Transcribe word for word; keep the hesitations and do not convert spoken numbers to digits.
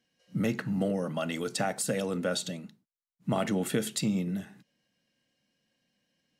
Make more money with tax sale investing. Module fifteen.